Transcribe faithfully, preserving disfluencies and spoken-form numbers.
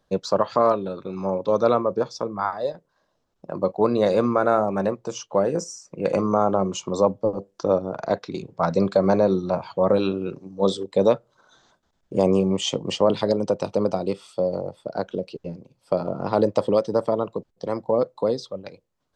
بصراحة الموضوع ده لما بيحصل معايا بكون يا إما أنا ما نمتش كويس، يا إما أنا مش مظبط آه، أكلي. وبعدين كمان الحوار الموز وكده، يعني مش مش هو الحاجة اللي أنت تعتمد عليه في في أكلك يعني. فهل أنت في الوقت ده فعلا كنت نايم كوي- كويس ولا إيه؟